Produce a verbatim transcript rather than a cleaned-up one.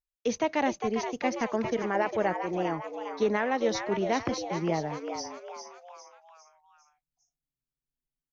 Esta característica está confirmada por Ateneo, quien habla de oscuridad estudiada.